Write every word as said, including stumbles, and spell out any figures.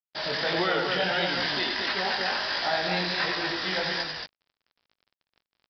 They were generating. I mean, it was, you know,